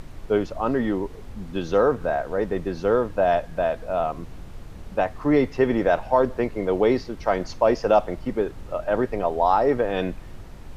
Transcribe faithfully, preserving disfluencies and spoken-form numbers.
those under you deserve that, right? They deserve that that um, that creativity, that hard thinking, the ways to try and spice it up and keep it uh, everything alive. And